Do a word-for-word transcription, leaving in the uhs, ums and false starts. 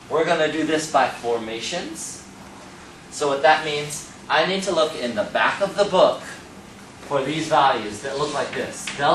We're going to do this by formations. So what that means, I need to look in the back of the book for these values that look like this.